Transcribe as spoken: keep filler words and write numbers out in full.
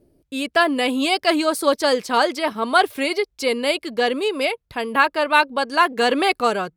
ई तँ नहिएँ कहियो सोचल छल जे हमर फ्रिज चेन्नईक गर्मीमे ठंढा करबाक बदला गर्मे करत।